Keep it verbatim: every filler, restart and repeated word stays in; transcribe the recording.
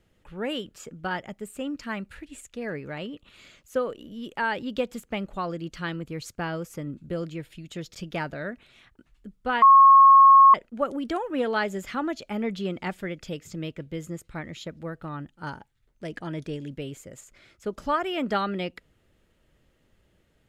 great, but at the same time, pretty scary, right? So uh, you get to spend quality time with your spouse and build your futures together. But what we don't realize is how much energy and effort it takes to make a business partnership work on, uh, like on a daily basis. So Claudia and Dominic